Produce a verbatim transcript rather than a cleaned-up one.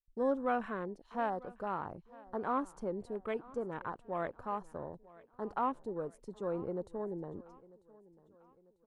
Lord Rohand heard of Guy, and asked him to a great dinner at Warwick Castle, and afterwards to join in a tournament.